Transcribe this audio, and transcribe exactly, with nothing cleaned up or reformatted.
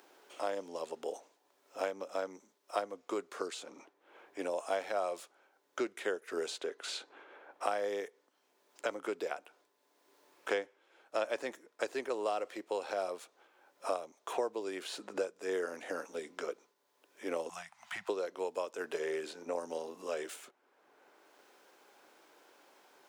I am lovable. I'm I'm I'm a good person. You know, I have good characteristics. I am a good dad. Okay, uh, I think I think a lot of people have um, core beliefs that they are inherently good. You know, like people that go about their days in normal life.